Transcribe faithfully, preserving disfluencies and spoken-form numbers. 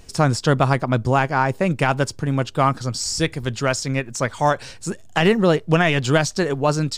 Telling the story about how I got my black eye. Thank God that's pretty much gone because I'm sick of addressing it. It's like hard. It's, I didn't really, when I addressed it, it wasn't